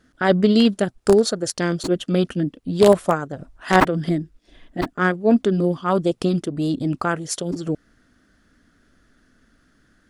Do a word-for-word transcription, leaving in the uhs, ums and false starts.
I believe that those are the stamps which Maitland, your father, had on him, and I want to know how they came to be in Carrie Stone's room.